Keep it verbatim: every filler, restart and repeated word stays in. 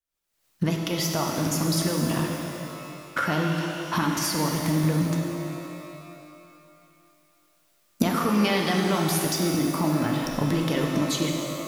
Väcker staden som slumrar. Själv har jag inte sovit en blund. Jag sjunger Den blomstertiden kommer och blickar upp mot kyrkan.